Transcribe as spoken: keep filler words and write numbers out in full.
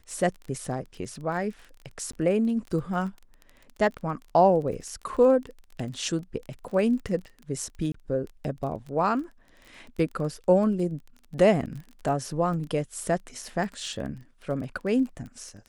sat beside his wife, explaining to her that one always could and should be acquainted with people above one, because only then does one get satisfaction from acquaintances.